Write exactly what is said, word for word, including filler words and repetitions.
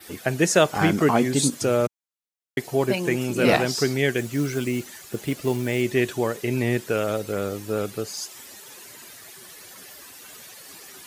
And these are pre-produced uh, recorded things, things that yes. are then premiered, and usually the people who made it, who are in it, uh, the the the